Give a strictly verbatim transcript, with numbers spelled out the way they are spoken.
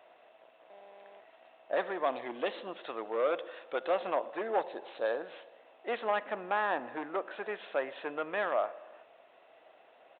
Everyone who listens to the word but does not do what it says is like a man who looks at his face in the mirror.